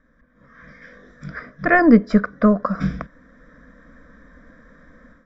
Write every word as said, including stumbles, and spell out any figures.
тренды тик тока